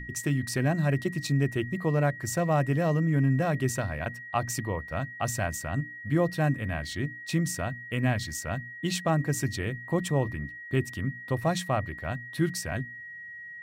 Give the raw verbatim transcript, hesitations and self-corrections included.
Endekste yükselen hareket içinde teknik olarak kısa vadeli alım yönünde AgeSA Hayat, Aksigorta, Aselsan, Biotrend Enerji, Çimsa, Enerjisa, İş Bankası C, Koç Holding, Petkim, Tofaş Fabrika, Türksel,